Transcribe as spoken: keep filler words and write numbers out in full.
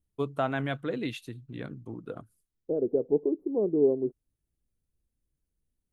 botar na minha playlist, Young Buddha. É, daqui a pouco eu te mando a música.